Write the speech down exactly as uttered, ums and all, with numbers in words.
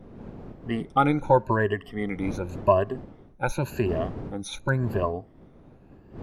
The unincorporated communities of Budd, Esofea, and Springville